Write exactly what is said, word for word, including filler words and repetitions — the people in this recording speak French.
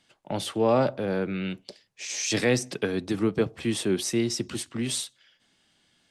En soi, euh, je reste euh, développeur plus euh, C, C++.